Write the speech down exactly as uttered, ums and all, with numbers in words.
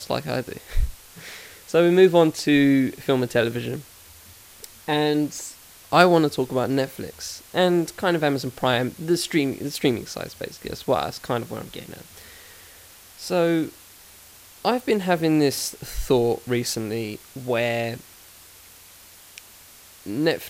like I do. So we move on to film and television. And I want to talk about Netflix and kind of Amazon Prime, the streaming the streaming sites basically. That's what that's kind of where I'm getting at. So I've been having this thought recently where Netflix